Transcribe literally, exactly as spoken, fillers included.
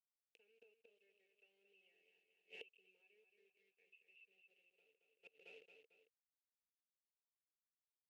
Making modern cruisers and traditional wooden boats.